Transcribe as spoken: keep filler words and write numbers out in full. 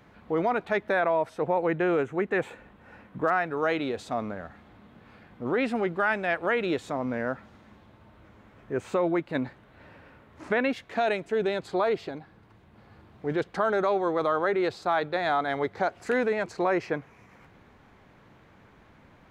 We want to take that off, so what we do is we just grind a radius on there. The reason we grind that radius on there is so we can finish cutting through the insulation. We just turn it over with our radius side down and we cut through the insulation